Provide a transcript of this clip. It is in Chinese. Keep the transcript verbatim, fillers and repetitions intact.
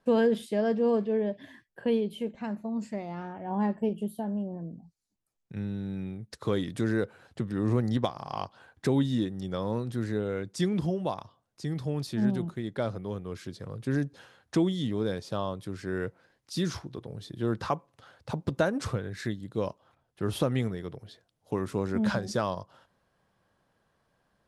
说学了之后就是可以去看风水啊，然后还可以去算命什么的。嗯，可以，就是就比如说你把周易你能就是精通吧，精通其实就嗯可以干很多很多事情了。就是周易有点像就是基础的东西，就是它它不单纯是一个就是算命的一个东西，或者说是看嗯相